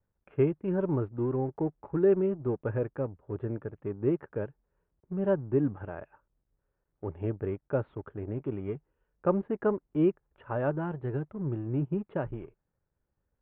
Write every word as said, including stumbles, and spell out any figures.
खेतिहर मजदूरों को खुले में दोपहर का भोजन करते देखकर मेरा दिल भर आया। उन्हें ब्रेक का सुख लेने के लिए कम से कम एक छायादार जगह तो मिलनी ही चाहिए।